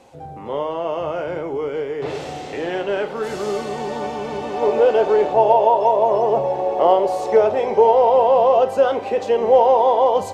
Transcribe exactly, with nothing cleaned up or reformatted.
My way in every room, in every hall, on skirting boards and kitchen walls,